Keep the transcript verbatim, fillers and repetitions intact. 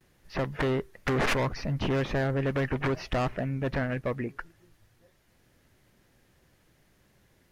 Subway, Toastbox and Cheers are available to both staff and the general public.